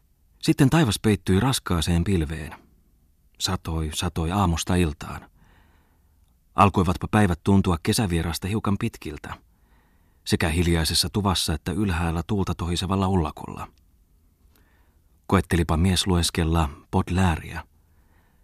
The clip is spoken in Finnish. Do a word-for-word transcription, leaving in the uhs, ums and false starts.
Sitten taivas peittyi raskaaseen pilveen. Satoi, satoi aamusta iltaan. Alkoivatpa päivät tuntua kesävierasta hiukan pitkiltä, sekä hiljaisessa tuvassa että ylhäällä tuulta tohisevalla ullakolla. Koettelipa mies lueskella Baudelairea.